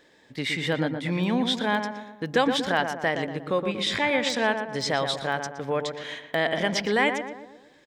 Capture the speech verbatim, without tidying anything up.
De Suzanne Dumillonstraat, de Damstraat, tijdelijk de Kobi Scheijerstraat, de Zijlstraat wordt uh, Renske Leid.